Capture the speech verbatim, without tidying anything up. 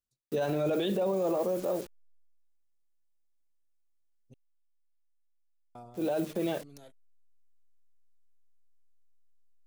يعني ولا بعيد قوي ولا قريب قوي. في الألفينات. من